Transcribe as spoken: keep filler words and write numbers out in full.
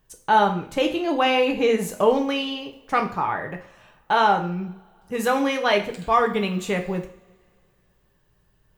um, taking away his only trump card, um, his only, like, bargaining chip with